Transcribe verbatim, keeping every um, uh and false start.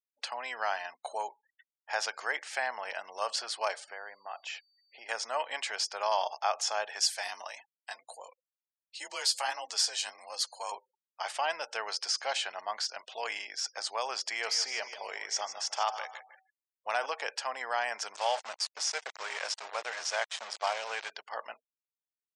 Tony Ryan, quote, has a great family and loves his wife very much. He has no interest at all outside his family, end quote. Hubler's final decision was, quote, I find that there was discussion amongst employees as well as D O C employees on this topic. When I look at Tony Ryan's involvement specifically as to whether his actions violated department